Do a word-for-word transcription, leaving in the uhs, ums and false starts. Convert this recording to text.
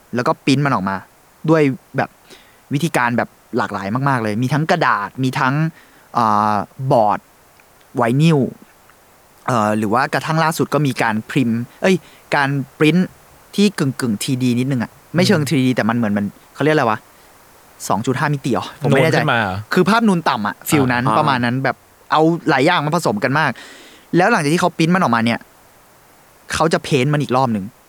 แล้วก็ปริ้นมันออกมาด้วยแบบวิธีการแบบหลากหลายมากๆเลยมีทั้งกระดาษมีทั้งอ่าบอร์ดไวนิลเอ่อหรือว่ากระทั่งล่าสุดก็มีการพิมพ์เอ้ยการปริ้นที่กึ่งๆ ที ดี นิดนึงอ่ะไม่เชิง ทรี ดี แต่มันเหมือนมันเค้าเรียกอะไรวะ สองจุดห้า มิติอ๋อผมไม่แน่ใจคือภาพนูนต่ำอ่ะฟีลนั้นประมาณนั้นแบบเอาหลายอย่างมาผสมกันมากแล้วหลังจากที่เขาปริ้นมันออกมาเนี่ยเขาจะเพ้นท์มันอีกรอบนึง